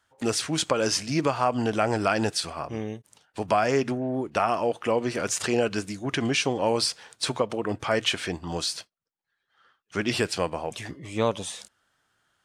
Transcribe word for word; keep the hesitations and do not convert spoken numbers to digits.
das Fußball als Liebe haben, eine lange Leine zu haben. Mhm. Wobei du da auch, glaube ich, als Trainer die gute Mischung aus Zuckerbrot und Peitsche finden musst. Würde ich jetzt mal behaupten. Ja, das